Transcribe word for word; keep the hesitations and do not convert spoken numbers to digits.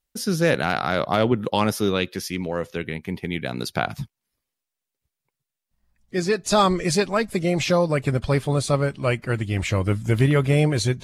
this is it. I, I would honestly like to see more if they're going to continue down this path. Is it um is it like the game show, like in the playfulness of it, like or the game show, the the video game? Is it